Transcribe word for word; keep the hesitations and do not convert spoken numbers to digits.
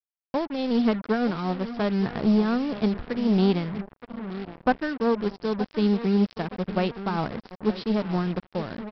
Old Nanny had grown all of a sudden a young and pretty maiden, but her robe was still the same green stuff with white flowers, which she had worn before.